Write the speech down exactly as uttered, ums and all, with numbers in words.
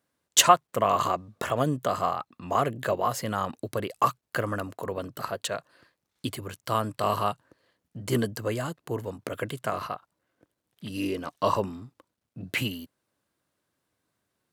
छात्राः भ्रमन्तः, मार्गवासिनाम् उपरि आक्रमणं कुर्वन्तः च इति वृत्तान्ताः दिनद्वयात् पूर्वं प्रकटिताः, येन अहं भीतः।